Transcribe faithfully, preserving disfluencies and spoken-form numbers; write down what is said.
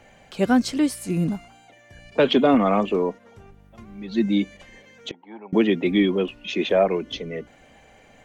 개간 칠릴 수 있나? 사실은 알아서 미지디 지규로 뭐지 되게 유가 시샤로 지네